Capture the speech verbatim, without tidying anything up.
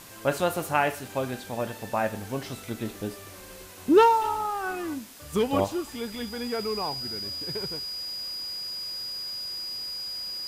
Weißt du, was das heißt? Die Folge ist für heute vorbei, wenn du wunschlos glücklich bist. Nein! So wunschlos glücklich bin ich ja nun auch wieder nicht.